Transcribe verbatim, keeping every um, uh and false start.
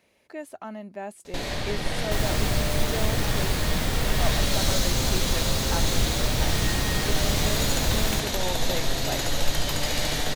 focus on investing is so that we can still take you know, a summer vacation after the summer. It's a very tangible thing. Like